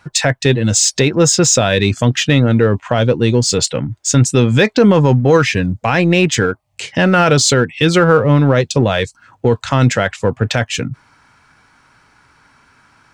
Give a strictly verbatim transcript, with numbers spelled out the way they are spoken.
protected in a stateless society functioning under a private legal system, since the victim of abortion, by nature, cannot assert his or her own right to life or contract for protection.